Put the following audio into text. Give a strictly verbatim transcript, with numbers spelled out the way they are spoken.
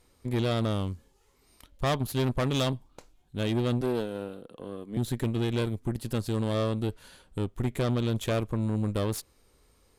இங்கெல்லாம் நான் பாப்போம் சில பண்ணலாம். இது வந்து மியூசிக்ன்றது எல்லாருக்கும் பிடிச்சி தான் செய்யணும். அதை வந்து பிடிக்காமல் எல்லாம் ஷேர் பண்ணணுமென்ற அவசியம்